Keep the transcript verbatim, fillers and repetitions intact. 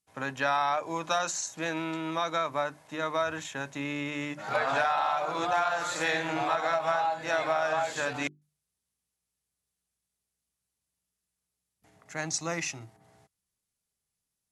प्रजा उतस्मिन् मघवत्यवर्षति प्रजा उतस्मिन् मघवत्यवर्षति. Translation.